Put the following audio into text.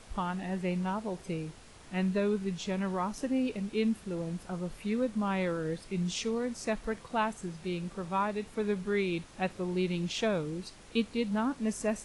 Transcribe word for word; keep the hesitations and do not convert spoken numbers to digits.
upon as a novelty, and though the generosity and influence of a few admirers ensured separate classes being provided for the breed at the leading shows, it did not necessitate